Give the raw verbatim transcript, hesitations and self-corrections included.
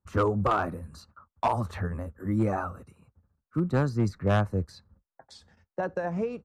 Joe Biden's alternate reality. Who does these graphics? That the hate